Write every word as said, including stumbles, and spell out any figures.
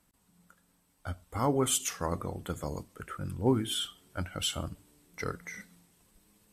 A power struggle developed between Lois and her son, George.